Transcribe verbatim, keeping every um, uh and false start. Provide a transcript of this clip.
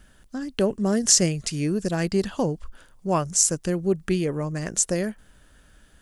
I don't mind saying to you that I did hope once that there would be a romance there.